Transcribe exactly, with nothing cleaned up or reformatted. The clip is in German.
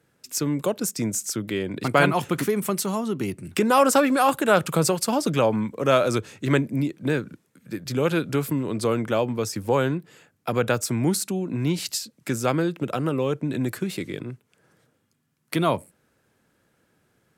zum Gottesdienst zu gehen. Ich Man mein, kann auch bequem von zu Hause beten. Genau, das habe ich mir auch gedacht. Du kannst auch zu Hause glauben. Oder, also, ich meine, ne, die Leute dürfen und sollen glauben, was sie wollen, aber dazu musst du nicht gesammelt mit anderen Leuten in eine Kirche gehen. Genau.